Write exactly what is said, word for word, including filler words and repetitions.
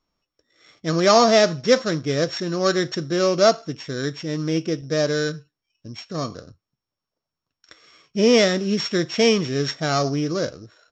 And we all have different gifts in order to build up the church and make it better and stronger. And Easter changes how we live.